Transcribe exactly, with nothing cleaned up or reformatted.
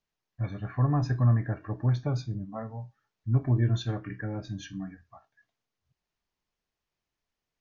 Las reformas económicas propuestas, sin embargo, no pudieron ser aplicadas en su mayor parte.